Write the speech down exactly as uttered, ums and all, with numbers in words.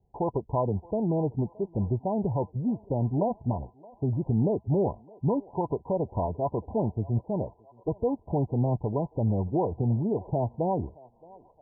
corporate card and spend management system designed to help you spend less money so you can make more. Most corporate credit cards offer points as incentives, but those points amount to less than their worth in real cash value.